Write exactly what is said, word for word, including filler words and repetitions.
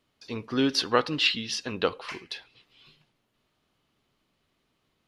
includes rotten cheese and dog food.